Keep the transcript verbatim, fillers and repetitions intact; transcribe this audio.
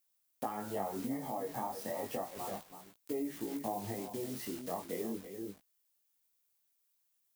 但由於害怕寫作文，幾乎放棄堅持咗幾年。